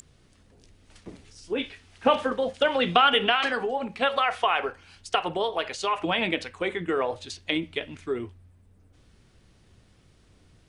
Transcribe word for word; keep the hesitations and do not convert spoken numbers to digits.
Sleek, comfortable, thermally bonded, non-interwoven Kevlar fiber. Stop a bullet like a soft wing against a Quaker girl. Just ain't getting through.